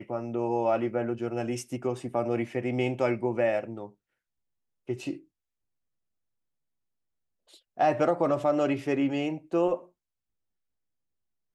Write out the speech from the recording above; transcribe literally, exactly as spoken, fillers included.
quando a livello giornalistico si fanno riferimento al governo, che ci... Eh, però quando fanno riferimento